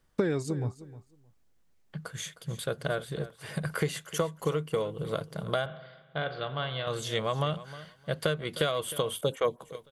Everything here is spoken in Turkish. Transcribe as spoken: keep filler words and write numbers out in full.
Da yazı mı? Kış kimse tercih etmiyor. Kış çok kuru ki oldu zaten. Ben her zaman yazcıyım ama ya tabii ki Ağustos'ta çok